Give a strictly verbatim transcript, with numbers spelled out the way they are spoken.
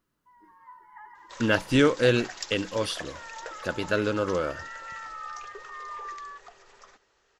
Nació el en Oslo, capital de Noruega.